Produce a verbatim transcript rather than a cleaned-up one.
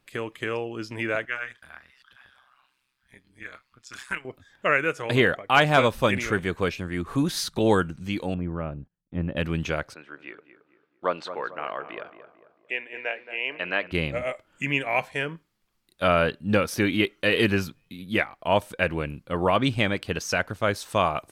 Kill Kill. Isn't he that guy? I, I don't know. Yeah. It's a, all right, that's all. Here, I have but a fun anyway. trivia question for you. Who scored the only run in Edwin Jackson's review? Run scored, not R B I. In in that game? In that game. Uh, you mean off him? Uh, no, so it is, yeah, off Edwin. Uh, Robbie Hammock hit a sacrifice